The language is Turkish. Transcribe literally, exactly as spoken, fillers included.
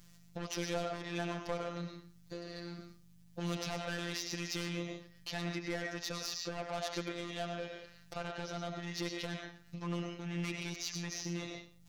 o çocuğa verilen o paranın e, onu tembelleştireceğini, kendi bir yerde çalışıp veya başka bir eylemle para kazanabilecekken bunun önüne geçmesini